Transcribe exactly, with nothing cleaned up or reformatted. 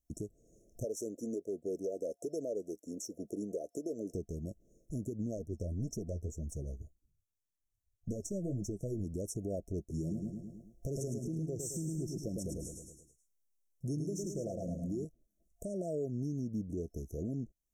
care se întinde pe o perioadă atât de mare de timp și cuprinde atât de multe teme, încât nu ar putea niciodată să înțeleagă. De aceea vom încerca imediat să vă apropiem, prezentând-vă simplu și pe înțeles. Gândiți-vă la Evanghelie ca la o mini-bibliotecă, un